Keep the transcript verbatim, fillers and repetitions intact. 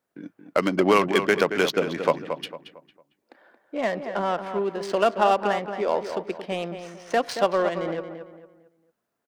I mean, the world a better place than we found it. Yeah, and uh, through the solar power plant, you also became self-sovereign in your